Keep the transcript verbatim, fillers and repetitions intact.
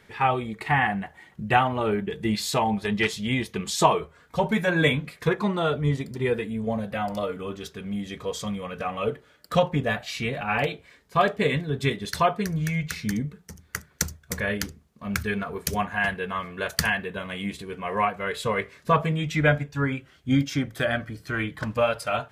how you can download these songs and just use them. So copy the link, click on the music video that you want to download, or just the music or song you want to download, copy that shit, alright? Type in, legit, just type in YouTube. Okay, I'm doing that with one hand and I'm left-handed and I used it with my right, very sorry. Type in YouTube M P three, YouTube to M P three converter,